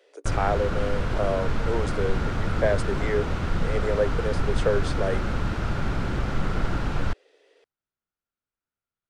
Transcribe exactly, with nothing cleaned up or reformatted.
to Tyler, man. Um, who was the, the youth pastor here, the Indian Lake Peninsula Church. Like,